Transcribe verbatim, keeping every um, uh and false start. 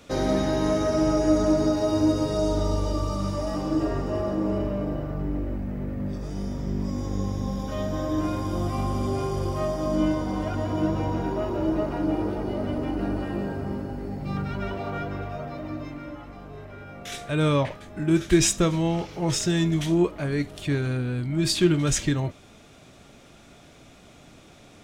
Alors, le testament ancien et nouveau avec euh, Monsieur le Masqué Lent.